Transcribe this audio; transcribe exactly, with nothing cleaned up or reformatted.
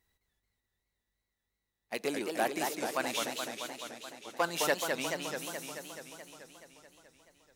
I tell you, that is Upanishad. Upanishad means